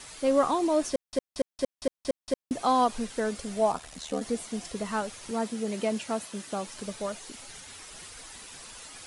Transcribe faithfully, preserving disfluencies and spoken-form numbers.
They were almost all preferred to walk a short distance to the house rather than again trust themselves to the horses.